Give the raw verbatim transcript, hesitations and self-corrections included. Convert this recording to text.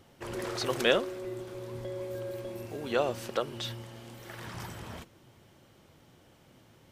Ist noch mehr? Oh ja, verdammt.